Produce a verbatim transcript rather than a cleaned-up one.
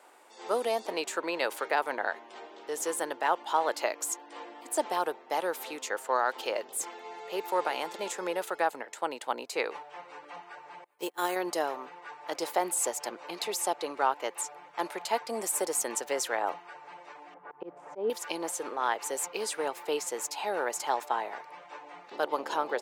Vote Anthony Trimino for governor. This isn't about politics. It's about a better future for our kids. Paid for by Anthony Trimino for Governor twenty twenty-two. The Iron Dome, a defense system intercepting rockets and protecting the citizens of Israel. It saves innocent lives as Israel faces terrorist hellfire. But when Congress